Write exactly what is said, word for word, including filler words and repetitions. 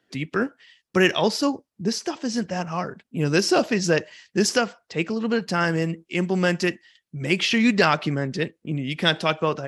deeper, but it also, this stuff isn't that hard. You know, this stuff is that this stuff, take a little bit of time in, implement it, make sure you document it. You know, you kind of talked about